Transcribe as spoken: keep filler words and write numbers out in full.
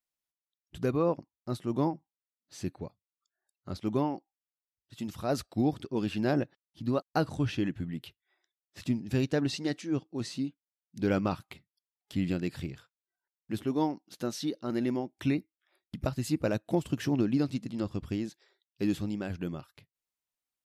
Tout d'abord, un slogan, c'est quoi? Un slogan, c'est une phrase courte, originale, qui doit accrocher le public. C'est une véritable signature aussi de la marque qu'il vient d'écrire. Le slogan, c'est ainsi un élément clé qui participe à la construction de l'identité d'une entreprise et de son image de marque.